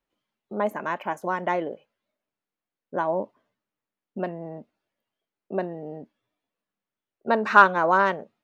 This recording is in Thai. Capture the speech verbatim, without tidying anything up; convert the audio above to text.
ไม่สามารถ trust ว่านได้เลยแล้วมันมันมันพังอ่ะว่าน